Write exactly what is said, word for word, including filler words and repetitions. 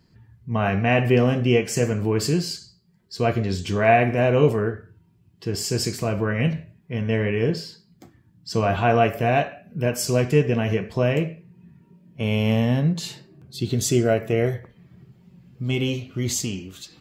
my Madvillain D X seven voices. So I can just drag that over to Syssix Librarian, and there it is. So I highlight that, that's selected, then I hit play, and so you can see right there, MIDI received.